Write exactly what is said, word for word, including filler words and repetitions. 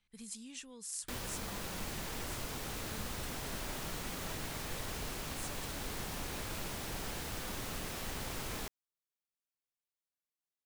with his usual sweet smile.